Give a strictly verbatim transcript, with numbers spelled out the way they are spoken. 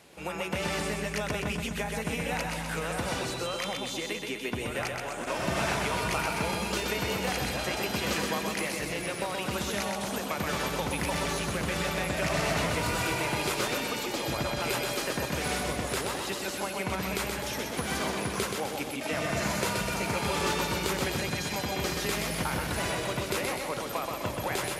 When they dance in the club, baby, you got to get up. Cause homies, thug homies, yeah, they giving it up. Low life, your life, won't living it up. Taking chances while we're dancing in the morning for sure. Slip my girl before we go, she grabbing the back door. This is giving me strength, but you know I don't care. Step up in the club, just a swing in my hand. Trick, what's on me, quick won't get you down. Take a bullet with the grip and take the smoke on the jet. I don't take it for the down for the father of rap.